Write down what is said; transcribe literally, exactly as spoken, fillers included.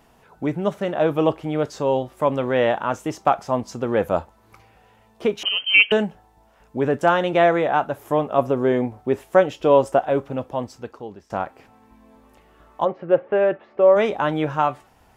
with nothing overlooking you at all from the rear as this backs onto the river. Kitchen with a dining area at the front of the room with French doors that open up onto the cul-de-sac. Onto the third story, and you have